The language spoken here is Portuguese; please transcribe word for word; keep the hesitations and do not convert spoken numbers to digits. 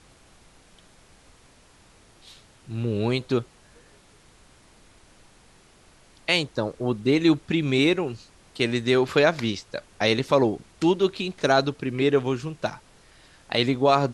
Muito. É, então, o dele, o primeiro que ele deu foi à vista. Aí ele falou: tudo que entrar do primeiro eu vou juntar. Aí ele guardou